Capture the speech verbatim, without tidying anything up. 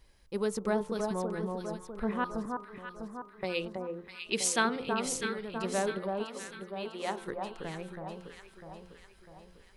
It was a breathless moment, perhaps afraid. If some, if some devoted made the effort to pray.